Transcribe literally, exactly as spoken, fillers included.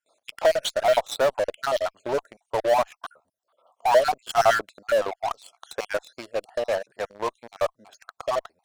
He passed the house several times looking for Washburn, for I desired to know what success he had had in looking up Mister Cotting.